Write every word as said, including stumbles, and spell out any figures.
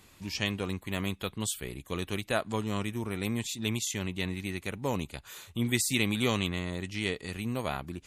riducendo l'inquinamento atmosferico. Le autorità vogliono ridurre le emissioni di anidride carbonica, investire milioni in energie rinnovabili